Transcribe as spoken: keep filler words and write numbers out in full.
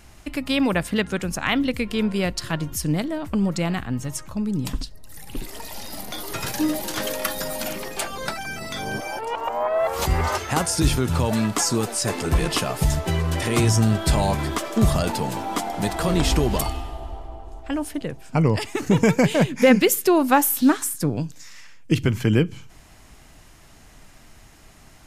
geben oder Philipp wird uns Einblicke geben, wie er traditionelle und moderne Ansätze kombiniert. Herzlich willkommen zur Zettelwirtschaft. Tresen, Talk, Buchhaltung mit Conny Stober. Hallo Philipp. Hallo. Wer bist du, was machst du? Ich bin Philipp.